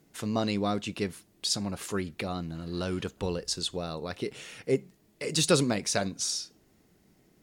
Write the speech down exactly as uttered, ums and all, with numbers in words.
for money, why would you give someone a free gun and a load of bullets as well? Like it, it, it just doesn't make sense.